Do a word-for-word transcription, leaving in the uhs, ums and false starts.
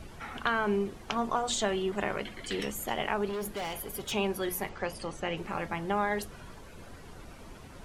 Um, I'll, I'll show you what I would do to set it. I would use this. It's a translucent crystal setting powder by NARS.